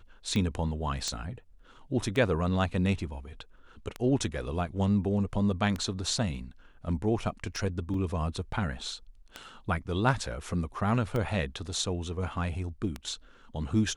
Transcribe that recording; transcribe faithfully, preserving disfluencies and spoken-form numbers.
seen upon the Wyeside, altogether unlike a native of it, but altogether like one born upon the banks of the Seine and brought up to tread the boulevards of Paris, like the latter from the crown of her head to the soles of her high-heeled boots, on whose